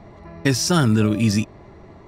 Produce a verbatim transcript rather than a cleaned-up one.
His son, Little Easy